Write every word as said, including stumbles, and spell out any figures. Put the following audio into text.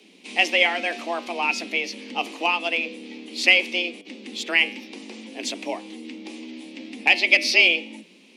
as they are their core philosophies of quality, safety, strength, and support. As you can see,